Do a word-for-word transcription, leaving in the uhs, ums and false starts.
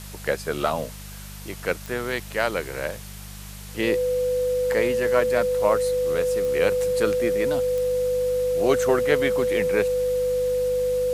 वो कैसे लाऊं, ये करते हुए क्या लग रहा है कि कई जगह जहाँ थॉट्स वैसे व्यर्थ चलती थी ना, वो छोड़ के भी कुछ इंटरेस्ट